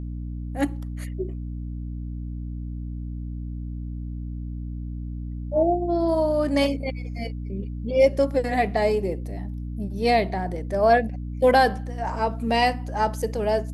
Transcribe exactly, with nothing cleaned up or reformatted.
ओ नहीं नहीं नहीं, ये तो फिर हटा ही देते हैं, ये हटा देते हैं। और थोड़ा आप, मैं आपसे थोड़ा